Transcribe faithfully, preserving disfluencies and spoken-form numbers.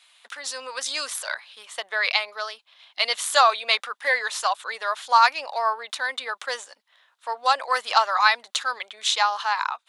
I presume it was you, sir, he said very angrily, and if so, you may prepare yourself for either a flogging or a return to your prison. For one or the other I am determined you shall have.